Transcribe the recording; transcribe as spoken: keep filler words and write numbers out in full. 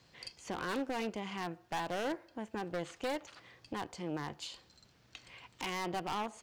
So I'm going to have butter with my biscuit, not too much. And I've also